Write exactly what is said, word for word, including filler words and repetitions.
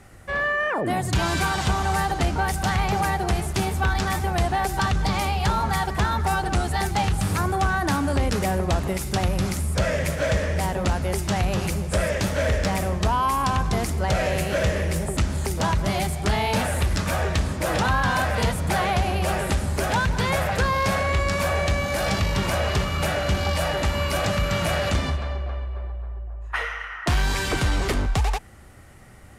There's a joint on the corner where the big boys play, where the whiskey's running like the river, but they all never come for the booze and bass. I'm the one, I'm the lady that'll rock this place. Hey, hey. That'll rock this place. Hey, hey. That'll rock this place. Rock this place. Rock this place. Rock this